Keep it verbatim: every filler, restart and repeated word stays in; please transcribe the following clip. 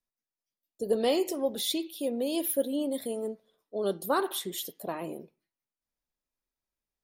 De gemeente wol besykje mear ferieningen oan it doarpshûs te krijen.